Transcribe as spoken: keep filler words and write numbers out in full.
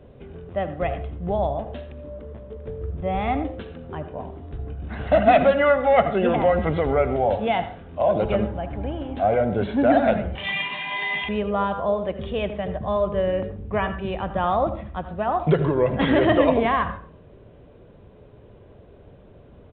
the red wall, then I born. Then you were born, so you yes. were born for the red wall. Yes. Oh, that's because like this. I understand. We love all the kids and all the grumpy adults as well. The grumpy adults. Yeah.